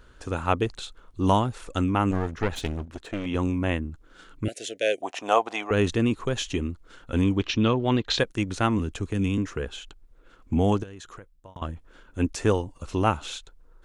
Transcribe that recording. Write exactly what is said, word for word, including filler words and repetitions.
to the habits, life, and manner of dressing of the two young men, matters about which nobody raised any question, and in which no one except the examiner took any interest. More days crept by, until, at last,